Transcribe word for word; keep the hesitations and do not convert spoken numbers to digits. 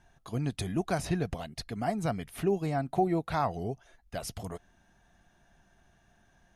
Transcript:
gründete Lukas Hillebrand gemeinsam mit Florian Cojo-Caro das Produkt.